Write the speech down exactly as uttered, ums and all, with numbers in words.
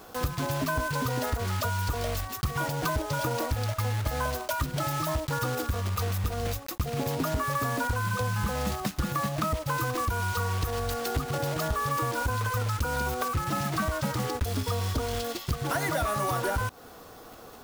Anyị bịara n'ụwa bịa